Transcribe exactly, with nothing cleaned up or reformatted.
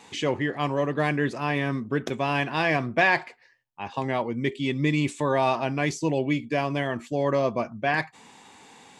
Show here on RotoGrinders. I am Britt Devine. I am back. I hung out with Mickey and Minnie for uh, a nice little week down there in Florida, but back